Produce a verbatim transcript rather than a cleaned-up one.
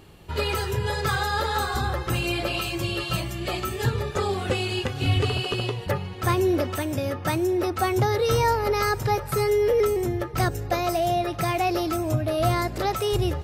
പണ്ട് പണ്ട് പണ്ട് പണ്ടൊരു യോനാപ്പച്ചൻ കപ്പലേറി കടലിലൂടെ യാത്ര തിരിച്ചു.